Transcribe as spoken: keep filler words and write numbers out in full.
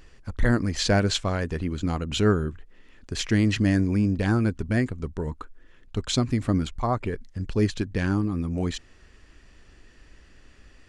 Apparently satisfied that he was not observed, the strange man leaned down at the bank of the brook, took something from his pocket, and placed it down on the moist